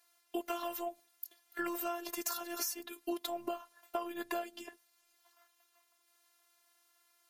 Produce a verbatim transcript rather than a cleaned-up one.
Auparavant, l'ovale était traversé de haut en bas par une dague.